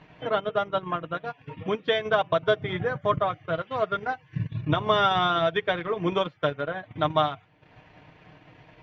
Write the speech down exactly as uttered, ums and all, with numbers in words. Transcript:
ಅನ್ನದಾನದಲ್ಲಿ ಮಾಡಿದಾಗ ಮುಂಚೆಯಿಂದ ಪದ್ಧತಿ ಇದೆ, ಫೋಟೋ ಹಾಕ್ತಾ ಇರೋದು, ಅದನ್ನ ನಮ್ಮ ಅಧಿಕಾರಿಗಳು ಮುಂದುವರಿಸ್ತಾ ಇದ್ದಾರೆ. ನಮ್ಮ